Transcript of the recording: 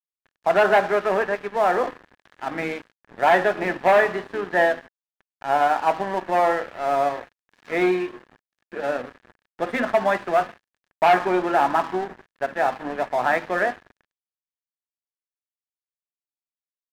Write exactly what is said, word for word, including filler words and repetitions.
সদা জাগ্ৰত হৈ থাকিব আৰু আমি ৰাইজক নিৰ্ভয় দিছোঁ যে আপোনালোকৰ এই কঠিন সময়ছোৱাত পাৰ কৰিবলৈ আমাকো যাতে আপোনালোকে সহায় কৰে।